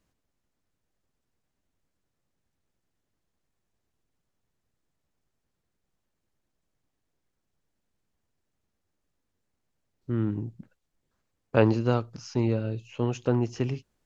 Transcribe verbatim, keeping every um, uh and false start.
Hmm, bence de haklısın ya. Sonuçta nitelik